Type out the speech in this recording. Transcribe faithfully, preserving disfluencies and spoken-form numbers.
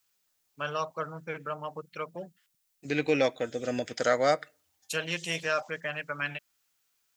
मैं लॉक कर दूं फिर ब्रह्मपुत्र को? बिल्कुल लॉक कर दो ब्रह्मपुत्रा को आप। चलिए ठीक है, आपके कहने पे मैंने